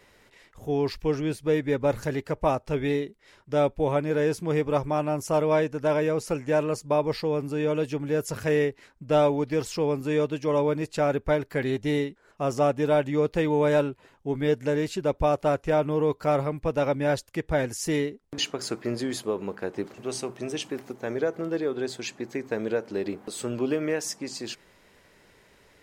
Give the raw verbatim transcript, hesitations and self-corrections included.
خو شپږ به بې برخه لیکه پاته وي. د پوهنې رئیس محب رحمان انصار وایي د دغه یو سل دیارلس بابه ښوونځیو له جملې څخه د اووه دېرش ښوونځیو د جوړونې چارې پیل کړې دي. ازادي راډیو ته وویل امید لري چې د پاته اتیا نورو کار هم په دغه میاشت کې پیل سي. شپږ سوه پنځه ویشت باب مکاتب دوه سوه پنځه شپېته تعمیرات نه لري او درې سوه شپېته تعمیرات لري. سنبله میاشت کې چې